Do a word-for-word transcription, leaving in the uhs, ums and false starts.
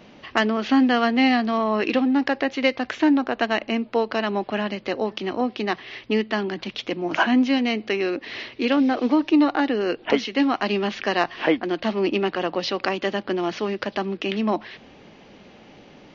あの三田はね、あのいろんな形でたくさんの方が遠方からも来られて、大きな大きなニュータウンができてもうさんじゅうねんといういろんな動きのある都市でもありますから、はい、あの多分今からご紹介いただくのはそういう方向けにも